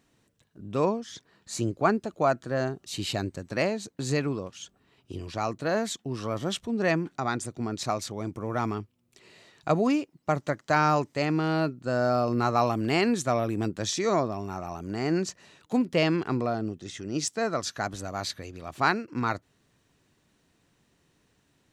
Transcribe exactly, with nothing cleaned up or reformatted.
dos cinquanta-quatre seixanta-tres zero dos i nosaltres us les respondrem abans de començar el següent programa. Avui, per tractar el tema del Nadal amb nens, de l'alimentació del Nadal amb nens, comptem amb la nutricionista dels CAPs de Bàscara i Vilafant, Marta.